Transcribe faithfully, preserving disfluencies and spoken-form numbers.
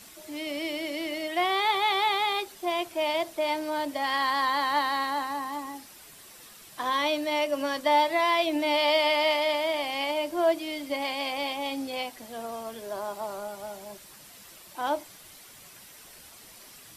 Ül egy fekete madár, állj meg, madár, állj meg, hogy üzenjek róla.